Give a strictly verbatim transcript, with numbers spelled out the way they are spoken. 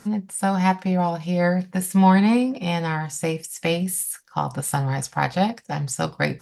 It's so happy you're all here this morning in our safe space called the Sunrise Project. I'm so grateful